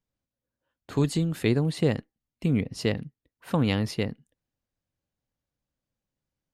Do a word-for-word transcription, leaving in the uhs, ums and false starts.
途经肥东县、定远县、凤阳县。